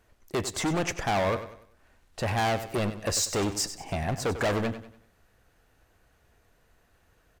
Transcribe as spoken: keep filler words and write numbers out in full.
It's too much power to have in a state's hands, so government